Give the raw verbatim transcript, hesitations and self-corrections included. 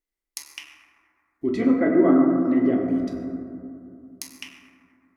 Otieno Kajwang' ne Jambita.